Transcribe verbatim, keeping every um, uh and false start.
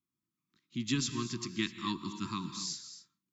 He just wanted to get out of the house.